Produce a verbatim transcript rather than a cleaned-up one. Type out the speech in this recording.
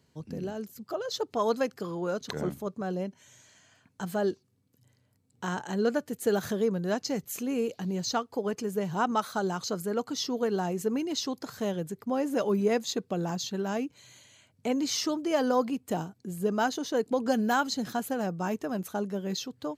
אלא על כל השפעות וההתקררויות שחולפות מעליהן. אבל אני לא יודעת אצל אחרים, אני יודעת שאצלי, אני ישר קוראת לזה המחלה. עכשיו, זה לא קשור אליי, זה מין ישות אחרת, זה כמו איזה אויב שפלש אליי, אין לי שום דיאלוג איתה. זה משהו שכמו גנב שנכנס אליי הביתה, ואני צריכה לגרש אותו.